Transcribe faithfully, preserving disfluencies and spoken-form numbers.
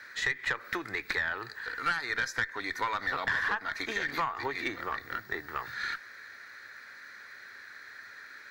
Csak tudni kell. Ráéreztek, hogy itt valamilyen ablakot hát neki kell. Így van, hogy így van, így van.